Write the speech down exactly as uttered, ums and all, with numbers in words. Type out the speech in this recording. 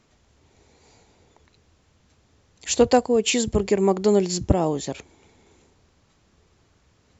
что такое чизбургер макдональдс браузер